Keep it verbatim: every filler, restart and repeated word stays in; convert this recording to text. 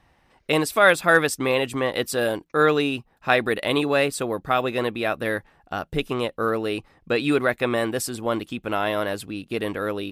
And as far as harvest management, it's an early hybrid anyway, so we're probably going to be out there uh, picking it early. But you would recommend this is one to keep an eye on as we get into early